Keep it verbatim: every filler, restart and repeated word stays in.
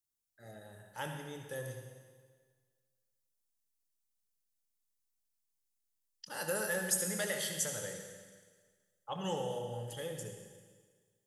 آه عندي مين تاني؟ آه ده انا مستنيه بقالي عشرين سنه باين. عمره مش هينزل.